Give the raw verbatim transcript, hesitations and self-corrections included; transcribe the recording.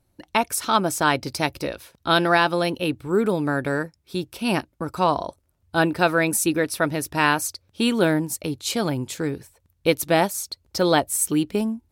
Ex-homicide detective, unraveling a brutal murder he can't recall. Uncovering secrets from his past, he learns a chilling truth. It's best to let sleeping